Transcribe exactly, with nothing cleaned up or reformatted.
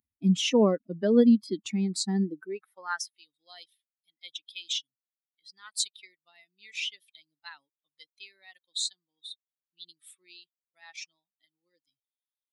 In short, ability to transcend the Greek philosophy of life and education is not secured by a mere shifting about of the theoretical symbols meaning free, rational, and worthy,